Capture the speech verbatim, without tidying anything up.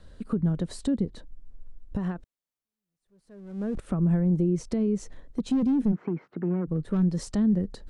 She could not have stood it. Perhaps it was so remote from her in these days that she had even ceased to be able to understand it.